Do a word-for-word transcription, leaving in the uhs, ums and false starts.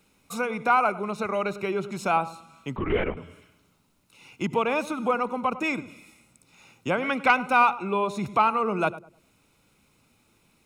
evitar algunos errores que ellos quizás incurrieron. Y por eso es bueno compartir. Y a mí me encantan los hispanos, los latinos.